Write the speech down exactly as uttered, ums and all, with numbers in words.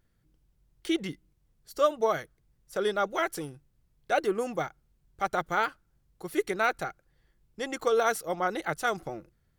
Kiddy, Stonebwoy, Selena Boateng, Daddy Lumba, Patapaa, Kofi Kinata ne Nicholas Omane Acheampong.